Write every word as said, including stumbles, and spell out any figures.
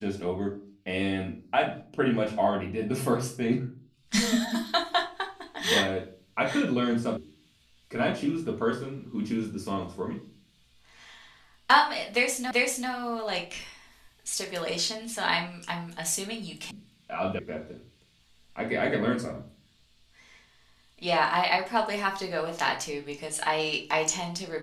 just over, and I pretty much already did the first thing, but I could learn something. Can I choose the person who chooses the songs for me? Um, there's no there's no like stipulation, so I'm I'm assuming you can. I'll take that then. I can I can learn something. Yeah, I, I probably have to go with that too because I I tend to